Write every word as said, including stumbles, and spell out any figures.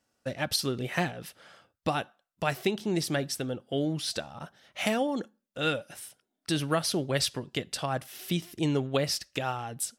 They absolutely have. But by thinking this makes them an all-star, how on earth does Russell Westbrook get tied fifth in the West guards